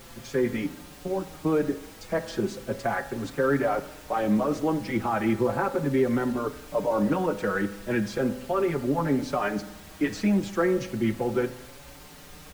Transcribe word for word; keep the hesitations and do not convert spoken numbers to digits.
say the Fort Hood, Texas attack that was carried out by a Muslim jihadi who happened to be a member of our military and had sent plenty of warning signs. It seems strange to people that